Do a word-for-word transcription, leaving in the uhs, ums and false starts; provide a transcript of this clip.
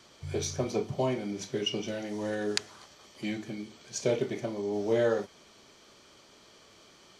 there comes a point in the spiritual journey where you can start to become aware of